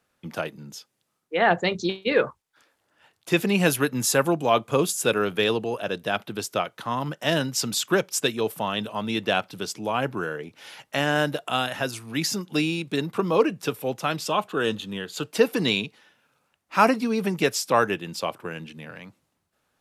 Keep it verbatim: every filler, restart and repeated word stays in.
Titans. Yeah, thank you. Tiffany has written several blog posts that are available at adaptivist dot com and some scripts that you'll find on the Adaptivist library, and uh, has recently been promoted to full-time software engineer. So Tiffany, how did you even get started in software engineering?